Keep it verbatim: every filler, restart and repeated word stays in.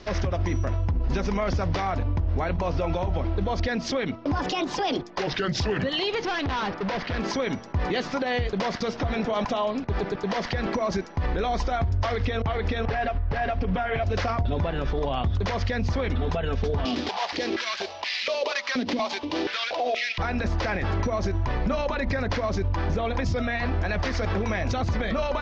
Most of the people. Just the mercy of God. Why the bus don't go over? The bus can't swim. The bus can't swim. The bus can't swim. Believe it or not, the bus can't swim. Yesterday, the bus was coming from town. The, the, the bus can't cross it. The last time, hurricane, hurricane, right up, right up to bury up the top. Nobody know for walk. The bus can't swim. Nobody know for walk. The bus can't cross it. Nobody can cross it. Oh, understand it. Cross it. Nobody can cross it. It's only fisherman and a fisher woman. Trust me. Nobody